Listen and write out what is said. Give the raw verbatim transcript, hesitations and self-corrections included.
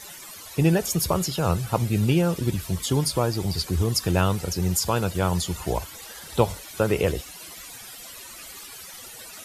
In den letzten zwanzig Jahren haben wir mehr über die Funktionsweise unseres Gehirns gelernt als in den zweihundert Jahren zuvor. Doch, seien wir ehrlich,